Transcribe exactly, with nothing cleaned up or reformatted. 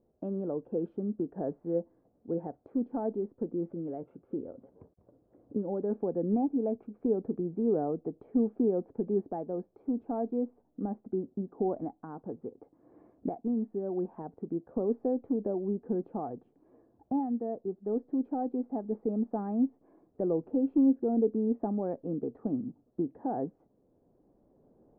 any location because uh, we have two charges producing electric field. In order for the net electric field to be zero, the two fields produced by those two charges must be equal and opposite. That means uh, we have to be closer to the weaker charge. And uh, if those two charges have the same signs, the location is going to be somewhere in between, because